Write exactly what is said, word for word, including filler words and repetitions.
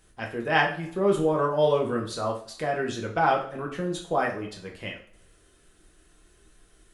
After that, he throws water all over himself, scatters it about, and returns quietly to the camp.